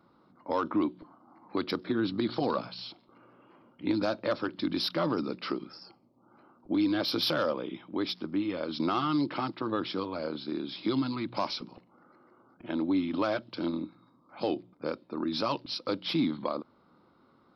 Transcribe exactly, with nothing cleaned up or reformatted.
or group which appears before us. In that effort to discover the truth, we necessarily wish to be as non-controversial as is humanly possible, and we let and hope that the results achieved by